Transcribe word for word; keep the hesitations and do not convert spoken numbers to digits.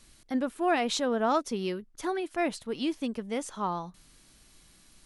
And before I show it all to you, tell me first what you think of this haul.